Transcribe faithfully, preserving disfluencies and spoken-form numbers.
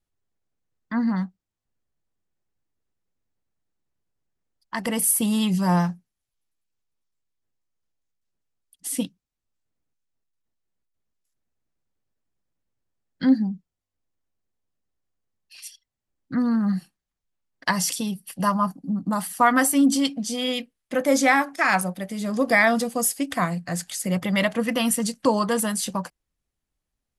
Uhum. Agressiva. Sim. Uhum. Hum, acho que dá uma, uma forma assim de, de proteger a casa, proteger o lugar onde eu fosse ficar. Acho que seria a primeira providência de todas antes de qualquer.